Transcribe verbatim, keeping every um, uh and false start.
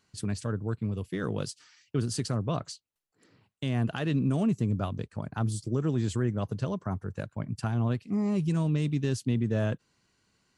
when I started working with Ophir was it was at six hundred bucks. And I didn't know anything about Bitcoin. I was just literally just reading off the teleprompter at that point in time. I'm like, eh, you know, maybe this, maybe that.